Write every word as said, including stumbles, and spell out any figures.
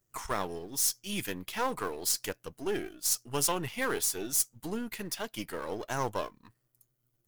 Crowell's Even Cowgirls Get the Blues was on Harris's Blue Kentucky Girl album.